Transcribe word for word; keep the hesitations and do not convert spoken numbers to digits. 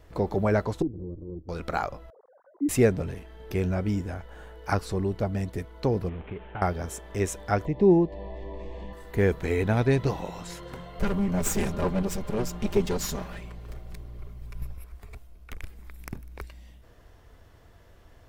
como es la costumbre de Rodolfo del Prado, diciéndole que en la vida absolutamente todo lo que hagas es actitud. Qué pena de dos, termina siendo menos atroz y que yo soy.